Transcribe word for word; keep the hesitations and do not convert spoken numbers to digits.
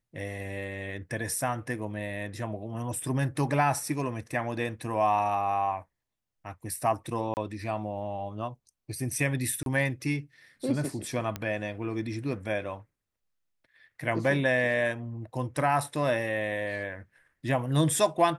È interessante come, diciamo, come uno strumento classico lo mettiamo dentro a, a quest'altro, diciamo, no? Questo insieme di strumenti, Sì, secondo me sì, sì, sì. funziona bene. Quello che dici tu è vero. Crea Sì, un sì. bel eh, un contrasto e, diciamo, non so quanto